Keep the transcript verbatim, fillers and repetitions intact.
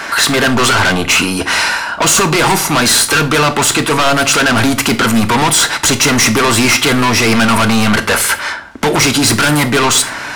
směrem do zahraničí. Osobě Hofmeister byla poskytována členem hlídky první pomoc, přičemž bylo zjištěno, že jmenovaný je mrtev. Použití zbraně bylo